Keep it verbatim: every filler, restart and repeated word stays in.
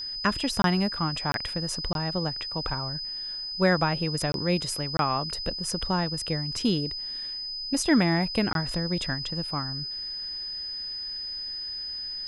After signing a contract for the supply of electrical power, whereby he was outrageously robbed, but the supply was guaranteed, Mister Merrick and Arthur returned to the farm.